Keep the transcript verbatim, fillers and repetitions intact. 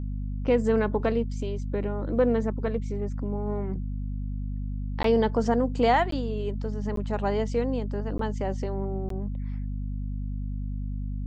que es de un apocalipsis, pero bueno, ese apocalipsis es como hay una cosa nuclear y entonces hay mucha radiación y entonces el man se hace un,